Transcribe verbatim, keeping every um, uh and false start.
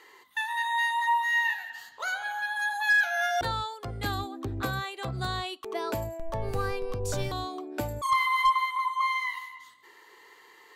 No, no, I don't like bell. One, two.